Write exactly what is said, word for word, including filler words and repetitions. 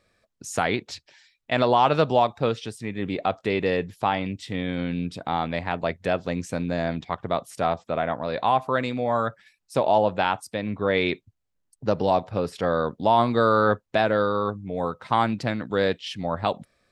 site. And a lot of the blog posts just needed to be updated, fine-tuned. Um, they had like dead links in them, talked about stuff that I don't really offer anymore. So all of that's been great. The blog posts are longer, better, more content rich, more helpful